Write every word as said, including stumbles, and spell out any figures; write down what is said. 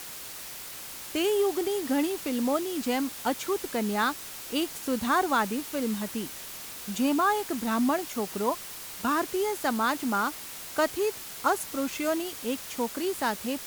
તે યુગની ઘણી ફિલ્મોની જેમ અછૂત કન્યા એક સુધારવાદી ફિલ્મ હતી, જેમાં એક બ્રાહ્મણ છોકરો ભારતીય સમાજમાં કથિત અસ્પૃશ્યોની એક છોકરી સાથે